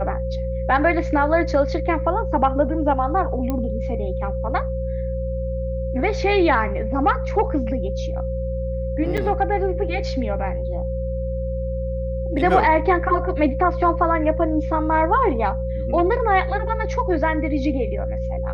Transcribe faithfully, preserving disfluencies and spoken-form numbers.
bence. Ben böyle sınavlara çalışırken falan sabahladığım zamanlar olurdu lisedeyken falan. Ve şey yani zaman çok hızlı geçiyor. Gündüz hmm. o kadar hızlı geçmiyor bence. Bir Bilmiyorum. de bu erken kalkıp meditasyon falan yapan insanlar var ya, Hı-hı. onların hayatları bana çok özendirici geliyor mesela.